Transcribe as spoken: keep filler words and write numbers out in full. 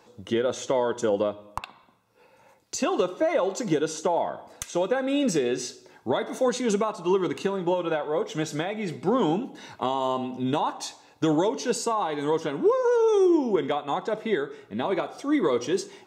Get a star, Tilda. Tilda failed to get a star. So what that means is, right before she was about to deliver the killing blow to that roach, Miss Maggie's broom um, knocked the roach aside, and the roach went, woo, and got knocked up here. And now we got three roaches.